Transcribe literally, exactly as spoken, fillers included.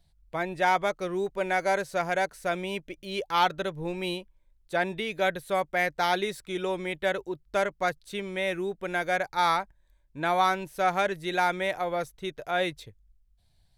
पंजाबक रूपनगर शहरक समीप ई आर्द्रभूमि, चण्डीगढ़सँ पैंतालीस किलोमीटर उत्तर पच्छिममे रूपनगर आ नवांशहर जिलामे अवस्थित अछि।